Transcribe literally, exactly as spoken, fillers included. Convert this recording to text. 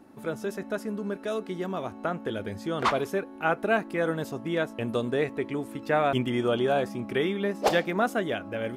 francés está siendo un mercado que llama bastante la atención. Al parecer, atrás quedaron esos días en donde este club fichaba individualidades increíbles, ya que más allá de haber